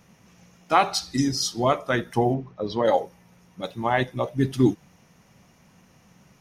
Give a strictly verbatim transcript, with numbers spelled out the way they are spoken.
That is what I told as well, but might not be true.